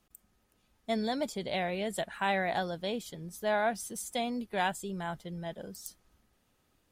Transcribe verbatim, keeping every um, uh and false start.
In limited areas at higher elevations there are sustained grassy mountain meadows.